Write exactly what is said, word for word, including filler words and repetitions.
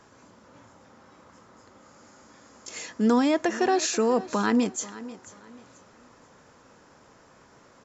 но это хорошо память